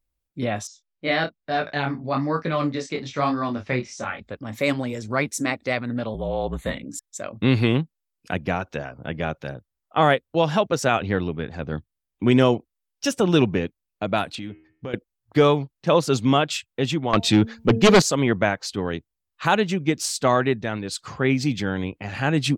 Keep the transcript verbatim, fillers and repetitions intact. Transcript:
Yes. Yeah, uh, I'm well, I'm working on just getting stronger on the faith side, but my family is right smack dab in the middle of all the things. So Mm-hmm. I got that. I got that. All right. Well, help us out here a little bit, Heather. We know just a little bit about you, but go tell us as much as you want to, but give us some of your backstory. How did you get started down this crazy journey, and how did you